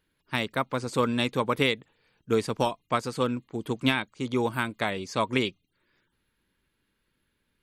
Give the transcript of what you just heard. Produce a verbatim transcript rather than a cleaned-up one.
ให้กับประชาชนในทั่วประเทศโดยเฉพาะประชาชนผู้ทุกข์ยากที่อยู่ห่างไกลซอกหลีก